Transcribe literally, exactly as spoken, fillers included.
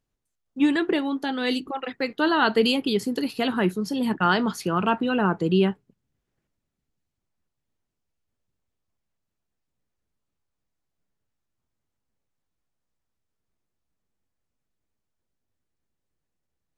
Y una pregunta, Noeli, con respecto a la batería, que yo siento que es que a los iPhones se les acaba demasiado rápido la batería.